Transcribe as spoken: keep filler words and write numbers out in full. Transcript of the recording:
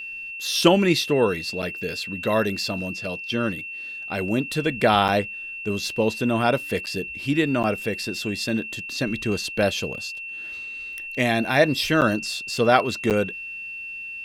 So many stories like this regarding someone's health journey. I went to the guy that was supposed to know how to fix it. He didn't know how to fix it, so he sent it to, sent me to a specialist. And I had insurance, so that was good.